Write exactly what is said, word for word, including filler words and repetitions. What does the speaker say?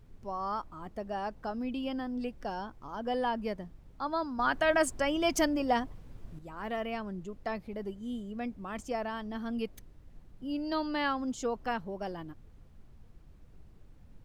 ಯಪ್ಪಾ ಆತಗ ಕಮಿಡಿಯನ್ ಅನ್ಲಿಕ್ಕ ಆಗಲ್ಲಾಗ್ಯದ. ಅವಾ ಮಾತಾಡ ಸ್ಟೈಲೇ ಛಂದಿಲ್ಲ. ಯಾರರೇ ಅವನ್ ಜುಟ್ಟಾಗ್ ಹಿಡದ್ ಈ ಈವೆಂಟ್ ಮಾಡ್ಸ್ಯಾರ ಅನ್ನಹಂಗಿತ್. ಇನ್ನೊಮ್ಮೆ ಅವನ್ ಷೋಕ್ಕ ಹೋಗಲ್ಲ ನಾ.